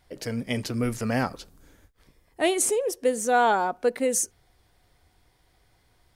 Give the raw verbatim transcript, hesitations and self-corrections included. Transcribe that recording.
and, and to move them out. I mean, it seems bizarre because